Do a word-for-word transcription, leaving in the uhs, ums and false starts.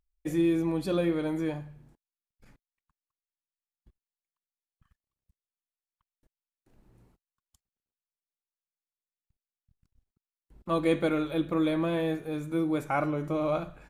Sí, es mucha la diferencia. Ok, pero el, el problema es, es deshuesarlo y todo, ¿va?